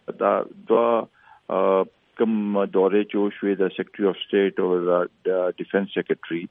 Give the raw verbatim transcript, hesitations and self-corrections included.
دا دوه کوم دورې چې شوې د سیکرټري اف سټیټ او د ډیفنس سیکرټري